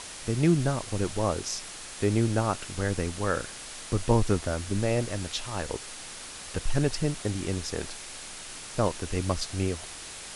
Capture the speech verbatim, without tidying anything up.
They knew not what it was, they knew not where they were, but both of them, the man and the child, the penitent and the innocent, felt that they must kneel.